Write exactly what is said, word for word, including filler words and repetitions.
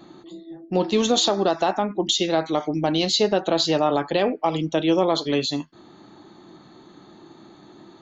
Motius de seguretat han considerat la conveniència de traslladar la creu a l'interior de l'església.